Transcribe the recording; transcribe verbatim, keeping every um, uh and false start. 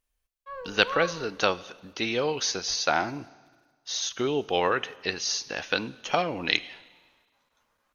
The president of Diocesan School Board is Stephen Toney.